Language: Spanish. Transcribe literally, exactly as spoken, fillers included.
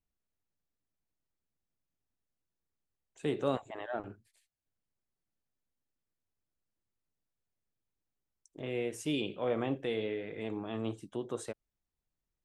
Sí, todo en general. Eh, sí, obviamente en, en el instituto se